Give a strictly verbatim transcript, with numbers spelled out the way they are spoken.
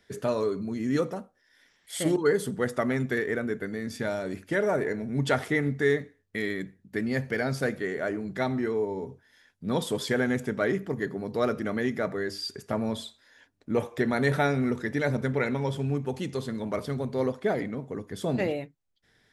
estado muy idiota. Sí, Sube, supuestamente eran de tendencia de izquierda, digamos, mucha gente eh, tenía esperanza de que hay un cambio, ¿no?, social en este país, porque como toda Latinoamérica, pues estamos, los que manejan, los que tienen la sartén por el mango son muy poquitos en comparación con todos los que hay, ¿no?, con los que somos. sí,